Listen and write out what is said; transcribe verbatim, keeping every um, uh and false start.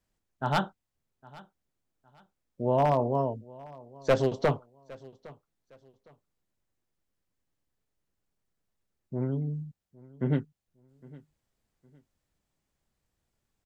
Ajá, ajá, ajá. Wow, wow. Wow, wow. Se asustó, wow, se asustó, se asustó. Mm, ujú, ujú, ujú.